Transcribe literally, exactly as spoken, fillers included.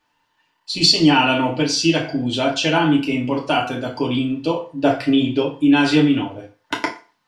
Si segnalano per Siracusa ceramiche importate da Corinto, da Cnido in Asia Minore.